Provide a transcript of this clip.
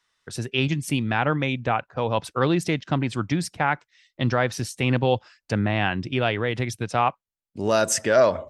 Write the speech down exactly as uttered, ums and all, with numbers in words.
It says agency mattermade dot co helps early stage companies reduce C A C and drive sustainable demand. Eli, you ready to take us to the top? Let's go.